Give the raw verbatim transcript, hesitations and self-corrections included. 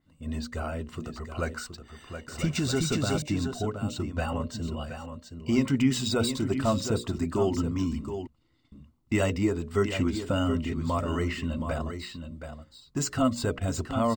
in his Guide for the Perplexed, teaches us about the importance of balance in life. He introduces us to the concept of the golden mean, the idea that virtue is found in moderation and balance. This concept has a powerful